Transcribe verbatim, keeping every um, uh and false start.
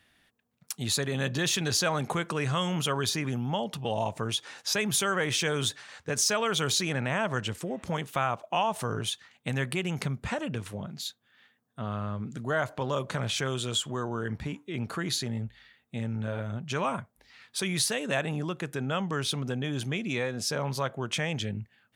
You said, in addition to selling quickly, homes are receiving multiple offers. Same survey shows that sellers are seeing an average of four point five offers, and they're getting competitive ones. Um, the graph below kind of shows us where we're imp- increasing in, in uh, July. So you say that, and you look at the numbers, some of the news media, and it sounds like we're changing.